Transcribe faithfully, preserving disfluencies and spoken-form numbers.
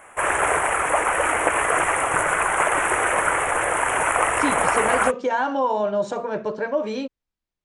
Sì, se mai giochiamo non so come potremo vincere.